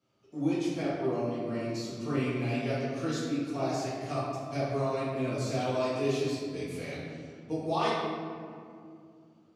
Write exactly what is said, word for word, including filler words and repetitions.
Which pepperoni reigns supreme? Now you got the crispy classic cupped pepperoni, you know, satellite dishes, big fan. But why